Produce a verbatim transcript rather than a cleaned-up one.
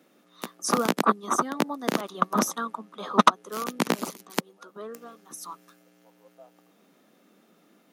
Su acuñación monetaria muestra un complejo patrón de asentamiento belga en la zona.